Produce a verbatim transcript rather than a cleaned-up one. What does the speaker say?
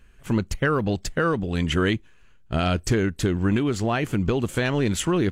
from a terrible, terrible injury uh, to, to renew his life and build a family. And it's really a